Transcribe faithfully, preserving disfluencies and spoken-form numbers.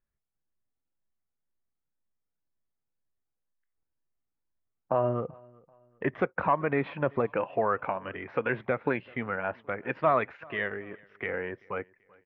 Uh, it's a combination of like a horror comedy, so there's definitely humor aspect. It's not like scary, scary. It's like